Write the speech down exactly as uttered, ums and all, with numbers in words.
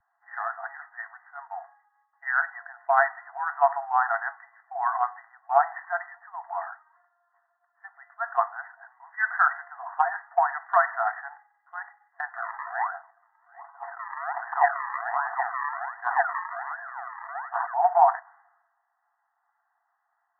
chart on your favorite symbol. Here you can find the horizontal line on M P four on the Line Settings toolbar. Simply click on this and move your cursor to the highest point of price action. Click Enter. All boxes.